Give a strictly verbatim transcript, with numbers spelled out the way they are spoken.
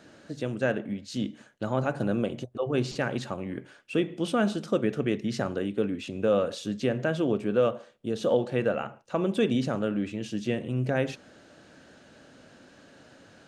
柬埔寨的雨季，然后它可能每天都会下一场雨，所以不算是特别特别理想的一个旅行的时间，但是我觉得也是 OK 的啦。他们最理想的旅行时间应该是